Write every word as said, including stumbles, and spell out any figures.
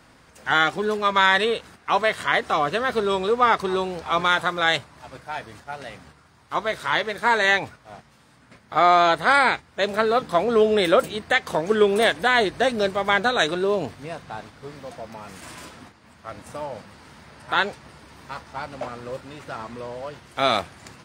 อ่าคุณลุงเอามานี่เอาไปขายต่อใช่ไหมคุณลุงหรือว่าคุณลุงเอามาทำอะไรเอาไปขายเป็นค่าแรงเอาไปขายเป็นค่าแรงเอ่อถ้าเต็มคันรถของลุงนี่รถอีแท็กของคุณลุงเนี่ยได้ได้เงินประมาณเท่าไหร่คุณลุงเนี่ยตันครึ่งก็ประมาณพันโซ่ตันหักค่าน้ำมันรถนี่สามร้อยเออ